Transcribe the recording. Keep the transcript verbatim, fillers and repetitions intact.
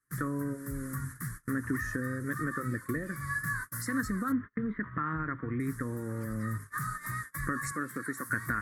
το, με, τους, με, με τον Leclerc σε ένα συμβάν που θύμισε πάρα πολύ το πρώτη πρώτη στροφή στο Κατάρ.